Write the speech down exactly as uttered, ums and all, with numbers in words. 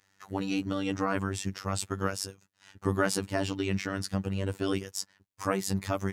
twenty-eight million drivers who trust Progressive. Progressive Casualty Insurance Company and Affiliates. Price and coverage.